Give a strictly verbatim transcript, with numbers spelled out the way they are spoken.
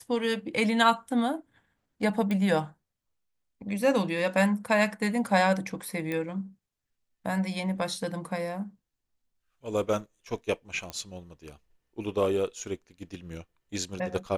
soruyu eline attı mı yapabiliyor. Güzel oluyor ya. Ben kayak dedin, kayağı da çok seviyorum. Ben de yeni başladım kayağa. Valla ben çok yapma şansım olmadı ya. Uludağ'a sürekli gidilmiyor. İzmir'de de Evet. kar